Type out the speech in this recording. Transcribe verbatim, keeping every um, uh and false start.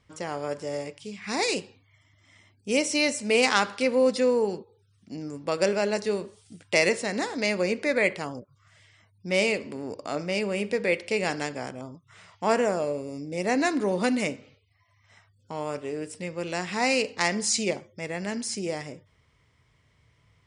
आवाज़ आया कि हाय, यस यस मैं आपके वो जो बगल वाला जो टेरेस है ना, मैं वहीं पे बैठा हूँ। मैं मैं वहीं पे बैठ के गाना गा रहा हूँ और मेरा नाम रोहन है। और उसने बोला हाय, आई एम सिया, मेरा नाम सिया है।